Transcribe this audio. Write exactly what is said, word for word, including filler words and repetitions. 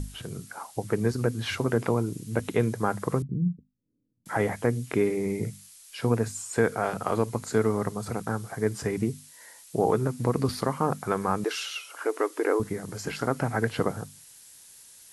عشان هو بالنسبة للشغل اللي هو الباك إند مع الفرونت هيحتاج آه، شغل الس- آه، أظبط سيرفر مثلا، أعمل حاجات زي دي. وأقول لك برضه الصراحة أنا ما عنديش خبرة كبيرة أوي فيها، بس اشتغلت على حاجات شبهها.